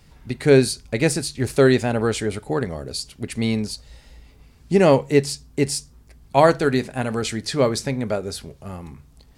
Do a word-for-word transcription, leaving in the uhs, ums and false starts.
because I guess it's your thirtieth anniversary as a recording artist, which means, you know, it's it's our thirtieth anniversary too. I was thinking about this. Um,